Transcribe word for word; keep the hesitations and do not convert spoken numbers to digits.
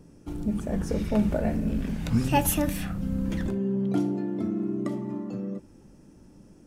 El saxofón para niños. Saxofón.